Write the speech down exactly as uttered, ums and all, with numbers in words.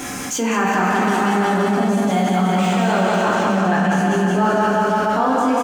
to have Dr. Feynman with us then on the show talking about his new book, Politics